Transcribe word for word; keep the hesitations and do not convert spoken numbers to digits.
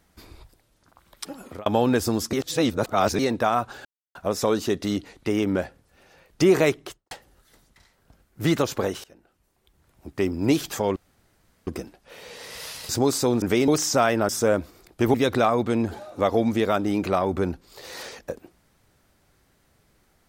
Ramones geschrieben, das sehen da als solche, die dem direkt widersprechen und dem nicht folgen. Es muss uns ein Venus sein, als äh, wo wir glauben, warum wir an ihn glauben.